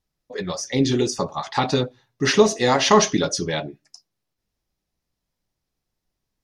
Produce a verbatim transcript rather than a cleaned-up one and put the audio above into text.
in Los Angeles verbracht hatte, beschloss er, Schauspieler zu werden.